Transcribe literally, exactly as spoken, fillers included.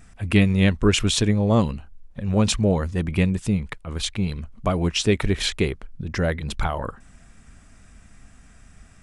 Again the Empress was sitting alone, and once more they began to think of a scheme by which they could escape the dragon's power.